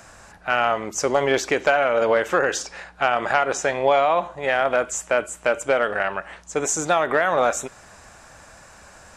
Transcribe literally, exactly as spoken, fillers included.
Um, so let me just get that out of the way first. Um, how to sing well, yeah, that's, that's, that's better grammar. So this is not a grammar lesson.